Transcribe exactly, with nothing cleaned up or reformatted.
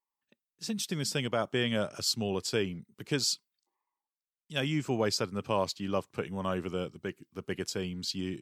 It's interesting, this thing about being a, a smaller team, because you know, you've always said in the past you loved putting one over the, the big the bigger teams. You